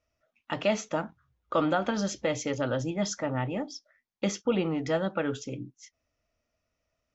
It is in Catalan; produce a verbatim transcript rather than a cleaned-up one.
Aquesta, com d'altres espècies a les Illes Canàries, és pol·linitzada per ocells.